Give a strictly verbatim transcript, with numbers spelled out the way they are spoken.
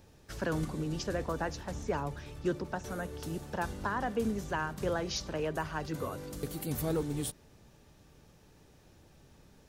Franco, ministra da Igualdade Racial, e eu tô passando aqui para parabenizar pela estreia da Rádio Gov. Aqui quem fala é o ministro